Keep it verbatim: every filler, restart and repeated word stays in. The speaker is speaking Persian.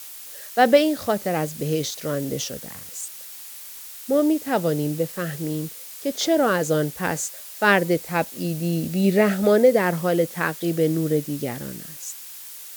و به این خاطر از بهشت رانده شده است. ما می توانیم بفهمیم که چرا از آن پس فرد تبعیدی بی‌رحمانه در حال تعقیب نور دیگران است.